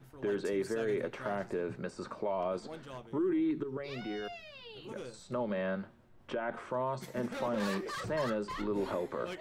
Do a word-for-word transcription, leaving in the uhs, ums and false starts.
There's a very attractive Missus Claus, Rudy the reindeer, Snowman, Jack Frost, and finally Santa's little helper.